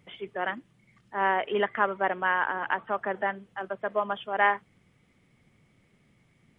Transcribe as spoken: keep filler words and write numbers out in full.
تشریف دارن. این لقب بر ما عطا کردن. البته با مشوره